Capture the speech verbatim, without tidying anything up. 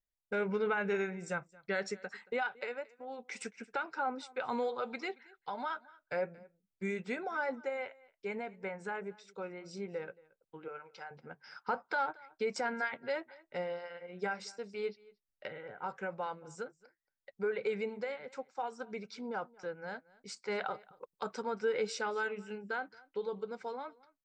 Eee, bunu ben de deneyeceğim gerçekten. Ya, evet, bu küçüklükten kalmış bir anı olabilir ama, eee, büyüdüğüm hâlde gene benzer bir psikolojiyle buluyorum kendimi. Hatta geçenlerde, eee, yaşlı bir, eee, akrabamızın, böyle, evinde çok fazla birikim yaptığını, işte, a atamadığı eşyalar yüzünden dolabını falan